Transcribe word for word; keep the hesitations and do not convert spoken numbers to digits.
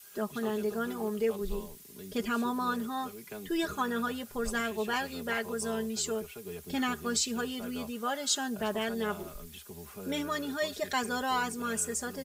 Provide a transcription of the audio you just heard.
داخلندگان عمده بودیم که تمام آنها توی خانه‌های پرزرق و برقی برگزار می‌شد که نقاشی‌های روی دیوارشان بدل نبود. مهمانی‌هایی که غذا را از مؤسسات